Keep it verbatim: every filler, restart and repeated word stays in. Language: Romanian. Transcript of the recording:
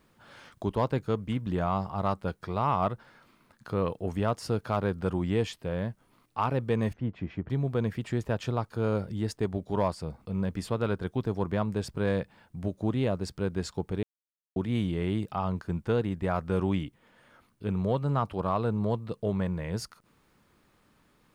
Cu toate că Biblia arată clar că o viață care dăruiește are beneficii și primul beneficiu este acela că este bucuroasă. În episoadele trecute vorbeam despre bucuria, despre descoperirea bucuriei, a încântării de a dărui. În mod natural, în mod omenesc,